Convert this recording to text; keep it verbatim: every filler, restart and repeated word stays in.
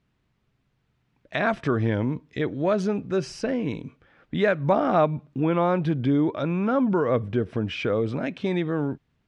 after him, it wasn't the same. Yet Bob went on to do a number of different shows, and I can't even